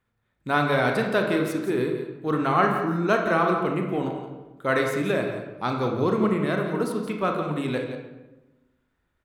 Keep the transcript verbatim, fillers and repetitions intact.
நாங்க அஜந்தா கேவ்ஸுக்கு ஒரு நாள் ஃபுல்லா டிராவல் பண்ணி போனோம். கடைசில அங்க ஒரு மணி நேரம் கூட சுத்தி பார்க்க முடியல.